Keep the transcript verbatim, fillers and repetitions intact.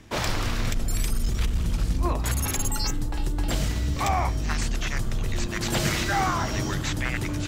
Past the checkpoint is an exploration. They were expanding the